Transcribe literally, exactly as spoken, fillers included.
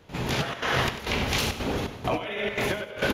I'm waiting. Good.